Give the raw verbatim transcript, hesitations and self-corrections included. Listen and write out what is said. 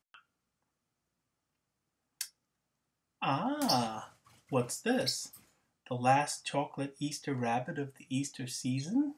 Ah, what's this? The last chocolate Easter rabbit of the Easter season?